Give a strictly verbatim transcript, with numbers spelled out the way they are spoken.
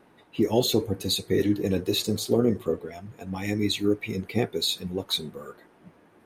He also participated in a distance learning program at Miami's European campus in Luxembourg.